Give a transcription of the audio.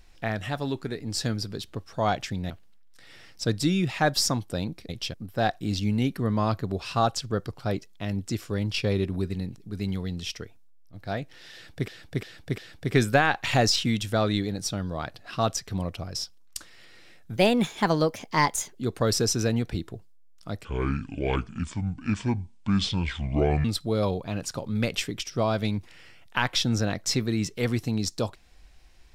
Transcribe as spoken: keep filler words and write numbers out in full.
and have a look at it in terms of its proprietary nature. So do you have something that is unique, remarkable, hard to replicate, and differentiated within within your industry? Okay, because that has huge value in its own right, hard to commoditize. Then have a look at your processes and your people. Okay, like if a, if a business runs well and it's got metrics driving actions and activities, everything is doc.